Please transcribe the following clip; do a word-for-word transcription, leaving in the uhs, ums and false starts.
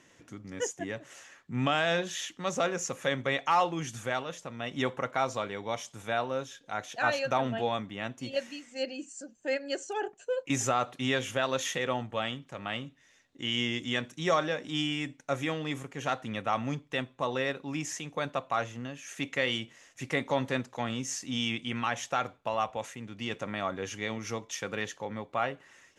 tudo nesse dia. Mas, mas olha, safei-me bem. Há luz de velas também. E eu, por acaso, olha, eu gosto de velas. Acho, ah, acho que dá um bom ambiente. Ia dizer isso, foi a minha sorte. Exato. E as velas cheiram bem também. E, e, e olha, e havia um livro que eu já tinha de há muito tempo para ler, li cinquenta páginas, fiquei, fiquei contente com isso e, e mais tarde, para lá para o fim do dia também, olha, joguei um jogo de xadrez com o meu pai